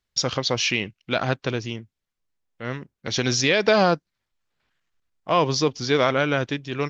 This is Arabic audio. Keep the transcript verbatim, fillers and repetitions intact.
مثلا خمسة وعشرين، لا هات تلاتين. فاهم؟ عشان الزيادة هت... اه بالظبط، الزيادة على الأقل هتدي لون